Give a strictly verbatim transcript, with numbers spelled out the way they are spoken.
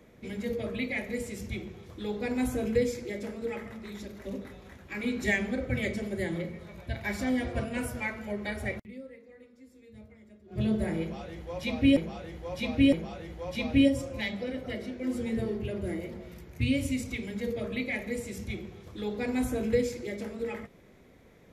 म्हणजे public address system, लोकांना संदेश याच्यामधून आपण देऊ शकतो आणि जॅमर पण याच्यामध्ये आहे. तर अशा ह्या पन्नास स्मार्ट मोटारसाठी व्हिडिओ रेकॉर्डिंगची सुविधा पण याच्यात उपलब्ध आहे. जीपीएस जीपीएस जीपीएस ट्रॅकर त्याची पण सुविधा उपलब्ध आहे. पीए सिस्टीम म्हणजे पब्लिक ॲड्रेस सिस्टीम, लोकांना संदेश याच्यामधून आपण